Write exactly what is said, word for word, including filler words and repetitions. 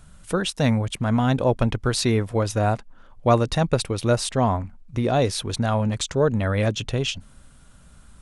First thing which my mind opened to perceive was that, while the tempest was less strong, the ice was now in extraordinary agitation.